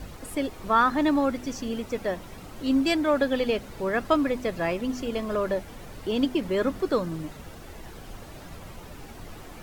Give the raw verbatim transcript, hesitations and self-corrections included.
ബസ്സിൽ വാഹനമോടിച്ച് ശീലിച്ചിട്ട് ഇന്ത്യൻ റോഡുകളിലെ കുഴപ്പം പിടിച്ച ഡ്രൈവിംഗ് ശീലങ്ങളോട് എനിക്ക് വെറുപ്പ് തോന്നുന്നു.